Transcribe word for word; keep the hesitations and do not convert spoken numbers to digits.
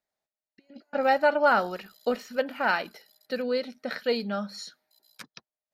Bu'n gorwedd ar lawr, wrth fy nhraed, drwy'r dechreunos.